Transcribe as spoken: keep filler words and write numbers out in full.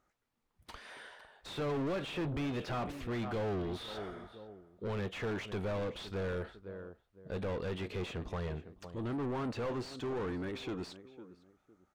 So what should be the top three goals when a church develops their adult education plan? Well, number one, tell the story. Make sure the